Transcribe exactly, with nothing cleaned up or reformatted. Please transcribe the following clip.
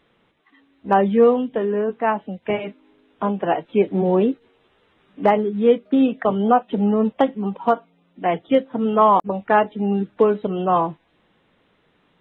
đào dương từ lứa ca sừng kê anh trả triệt muối đại dây pi cầm nắp chấm nôn tách bấm phật đại triệt thâm nọ bằng ca chấm mưa pol sầm nọ